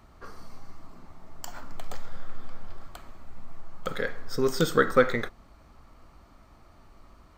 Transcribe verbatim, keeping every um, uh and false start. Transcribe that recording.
Okay, so let's just right click and